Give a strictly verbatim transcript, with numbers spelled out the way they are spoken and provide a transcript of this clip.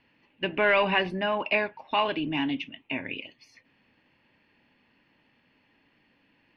The borough has no air quality management areas.